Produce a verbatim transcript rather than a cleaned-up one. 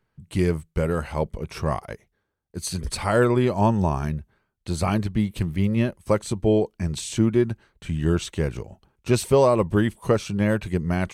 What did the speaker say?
give BetterHelp a try. It's entirely online, designed to be convenient, flexible, and suited to your schedule. Just fill out a brief questionnaire to get matched